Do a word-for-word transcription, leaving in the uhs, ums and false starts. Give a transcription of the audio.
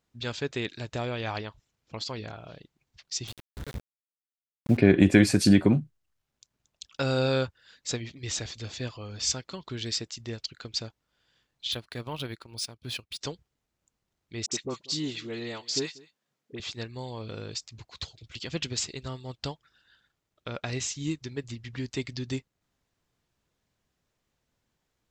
bien faite et à l'intérieur, il n'y a rien. Pour l'instant, il y a... c'est fini. Ok, et t'as eu cette idée comment? Euh, ça, m'est- mais ça fait- doit faire euh, cinq ans que j'ai cette idée, un truc comme ça. J'avoue qu'avant, j'avais commencé un peu sur Python, mais c'était trop petit et je voulais aller en C. Et finalement, euh, c'était beaucoup trop compliqué. En fait, j'ai passé énormément de temps euh, à essayer de mettre des bibliothèques deux D.